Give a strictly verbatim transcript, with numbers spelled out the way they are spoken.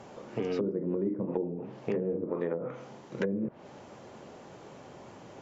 Mm. So it's like a Malay kampung, mm. and then there's a Malay. Then